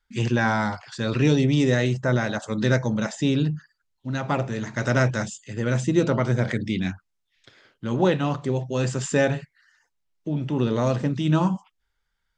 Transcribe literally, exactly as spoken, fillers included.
es la, o sea, el río divide, ahí está la, la frontera con Brasil. Una parte de las cataratas es de Brasil y otra parte es de Argentina. Lo bueno es que vos podés hacer un tour del lado argentino